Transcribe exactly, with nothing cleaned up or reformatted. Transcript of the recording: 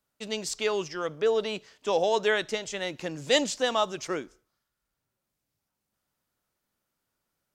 reasoning skills, your ability to hold their attention and convince them of the truth.